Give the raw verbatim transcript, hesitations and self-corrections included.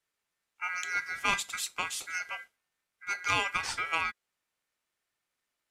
Au milieu du vaste espace libre, le garde se arrête.